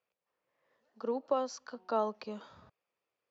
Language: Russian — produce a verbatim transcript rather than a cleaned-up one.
группа скакалки